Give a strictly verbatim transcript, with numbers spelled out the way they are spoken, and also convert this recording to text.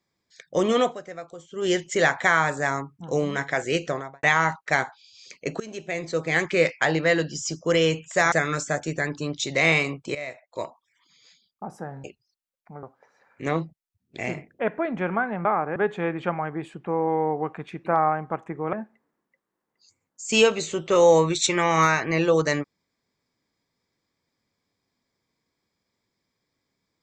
Ognuno poteva costruirsi la casa o Mhm. una casetta, una baracca e quindi penso che anche a livello di sicurezza saranno stati tanti incidenti, ecco, Ha E- senso. Allora, no? sì. Eh. E poi in Germania in bar, invece, diciamo, hai vissuto qualche città in particolare? Sì, io ho vissuto vicino a, nell'Oden,